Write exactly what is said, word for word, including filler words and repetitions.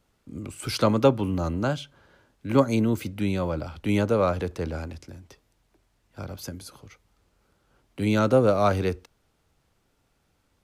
suçlamada bulunanlar lu'inu fid dünya ve lah. Dünyada ve ahirette lanetlendi. Ya Rab sen bizi koru. Dünyada ve ahirette